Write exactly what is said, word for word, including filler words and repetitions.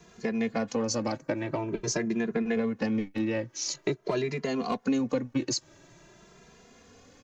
करने का, थोड़ा सा बात करने का, उनके साथ डिनर करने का भी टाइम मिल जाए, एक क्वालिटी टाइम अपने ऊपर भी